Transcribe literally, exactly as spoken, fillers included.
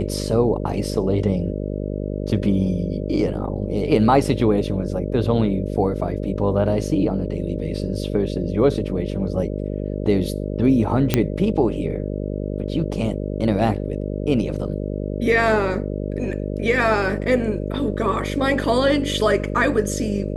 it's so isolating to be, you know, in my situation was like, there's only four or five people that I see on a daily basis, versus your situation was like, there's three hundred people here, but you can't interact with any of them. Yeah, yeah, and oh gosh, my college, like, I would see